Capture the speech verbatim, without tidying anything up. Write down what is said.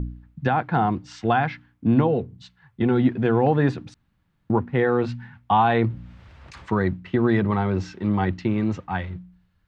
dot com slash Knowles. You know, you, there are all these repairs. I, for a period when I was in my teens, I